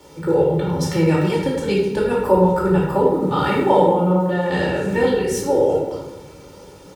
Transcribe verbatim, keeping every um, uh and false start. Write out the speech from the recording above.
igår där hon skrev, jag vet inte riktigt om jag kommer kunna komma imorgon om det är väldigt svårt.